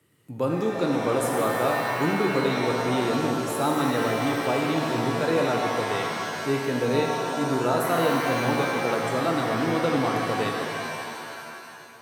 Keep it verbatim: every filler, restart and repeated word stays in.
ಬಂದೂಕನ್ನು ಬಳಸುವಾಗ ಗುಂಡು ಹೊಡೆಯುವ ಕ್ರಿಯೆಯನ್ನು ಸಾಮಾನ್ಯವಾಗಿ ಫೈರಿಂಗ್ ಎಂದು ಕರೆಯಲಾಗುತ್ತದೆ, ಏಕೆಂದರೆ ಇದು ರಾಸಾಯನಿಕ ನೋದಕಗಳ ಜ್ವಲನವನ್ನು ಮೊದಲು ಮಾಡುತ್ತದೆ.